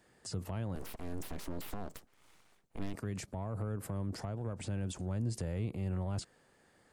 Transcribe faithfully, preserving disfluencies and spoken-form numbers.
of violent and sexual assault. An Anchorage bar heard from tribal representatives Wednesday in an Alaska